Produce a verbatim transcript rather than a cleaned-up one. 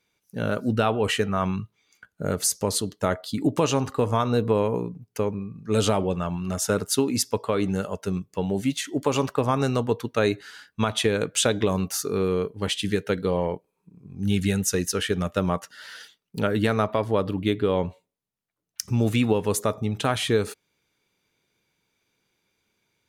udało się nam w sposób taki uporządkowany, bo to leżało nam na sercu i spokojny o tym pomówić. Uporządkowany, no bo tutaj macie przegląd właściwie tego mniej więcej, co się na temat Jana Pawła drugiego mówiło w ostatnim czasie.